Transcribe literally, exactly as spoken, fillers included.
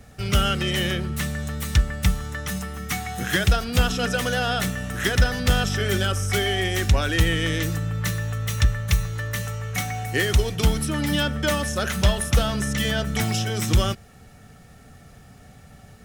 Нами. Гэта наша зямля, гэта нашы лясы і палі. І гудуць у нябёсах паўстанцкія душы званы.